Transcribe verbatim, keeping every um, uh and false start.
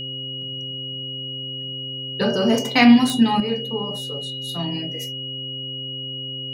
Los dos extremos no virtuosos son en descenso.